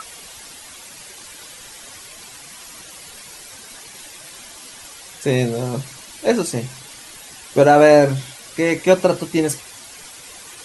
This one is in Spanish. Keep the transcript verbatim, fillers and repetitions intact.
Sí, no. Eso sí. Pero a ver, ¿qué, qué otra tú tienes?